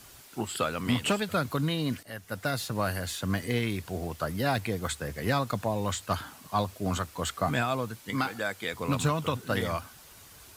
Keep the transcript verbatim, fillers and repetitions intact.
plussaa ja miinusta. Mutta sovitaanko niin, että tässä vaiheessa me ei puhuta jääkiekosta eikä jalkapallosta alkuunsa, koska... Me aloitettiin mä... jääkiekolla. No se on totta, niin. Joo.